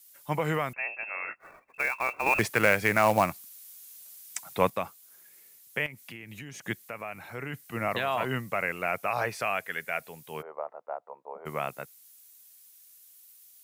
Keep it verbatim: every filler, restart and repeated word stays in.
Onpa hyvä. Pistelee siinä oman tuota, penkkiin jyskyttävän ryppynarvota ympärillä, että ai saakeli, tää tuntuu hyvältä, tää tuntuu hyvältä.